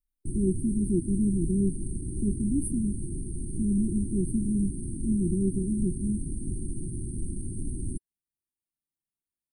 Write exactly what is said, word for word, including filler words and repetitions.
Rồi chưa bao giờ tôi đi vào đây, tôi không biết sao. Theo như anh cười xin anh, anh ở đây với anh được không?